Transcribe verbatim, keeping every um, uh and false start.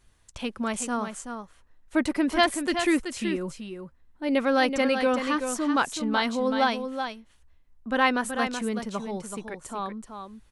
take myself. Take myself. For to confess, For to confess the, truth the truth to you, to you I never liked I never any liked girl any half girl so much so in my whole, my life. whole life. But I must but let I must you into, let the, you whole into the whole secret, Tom. Tom.